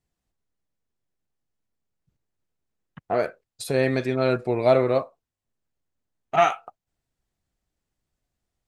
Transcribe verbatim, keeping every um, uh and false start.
A ver, estoy ahí metiendo el pulgar, bro. Ah,